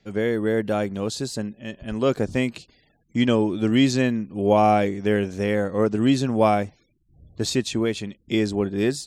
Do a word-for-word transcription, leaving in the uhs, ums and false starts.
a very rare diagnosis. And, and, and look, I think, you know, the reason why they're there, or the reason why the situation is what it is,